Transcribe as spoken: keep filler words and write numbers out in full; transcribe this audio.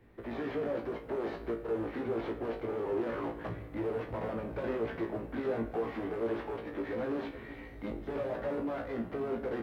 dieciséis horas después de producido el secuestro del gobierno y de los parlamentarios que cumplían con sus deberes constitucionales, impera la calma en todo el territorio.